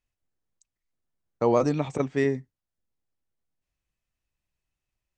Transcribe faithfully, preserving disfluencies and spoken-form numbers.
طب وبعدين اللي حصل فيه ايه؟